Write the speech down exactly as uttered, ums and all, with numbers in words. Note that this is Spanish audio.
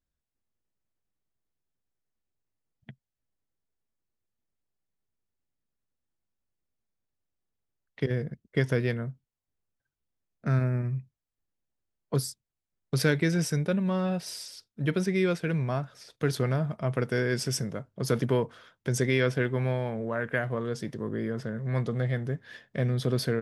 que, que está lleno. Ah, o, s- o sea que sesenta nomás. Yo pensé que iba a ser más personas aparte de sesenta. O sea, tipo, pensé que iba a ser como Warcraft o algo así, tipo que iba a ser un montón de gente en un solo server.